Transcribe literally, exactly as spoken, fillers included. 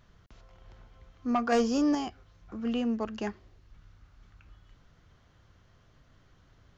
магазины в лимбурге